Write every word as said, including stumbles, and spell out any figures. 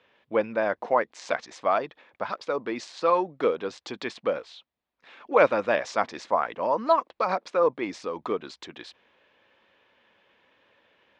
When they're quite satisfied, perhaps they'll be so good as to disperse. Whether they're satisfied or not, perhaps they'll be so good as to disperse.